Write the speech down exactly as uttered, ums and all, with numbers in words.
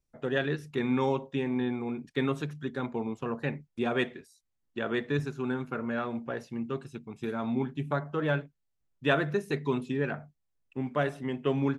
factoriales que no tienen un, que no se explican por un solo gen. Diabetes. Diabetes es una enfermedad, un padecimiento que se considera multifactorial. Diabetes se considera un padecimiento multifactorial